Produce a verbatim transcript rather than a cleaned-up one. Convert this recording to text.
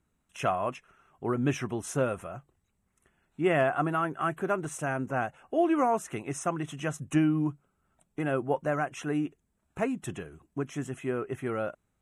charge, or a miserable server. Yeah, I mean, I, I could understand that. All you're asking is somebody to just do, you know, what they're actually paid to do, which is if you're, if you're a,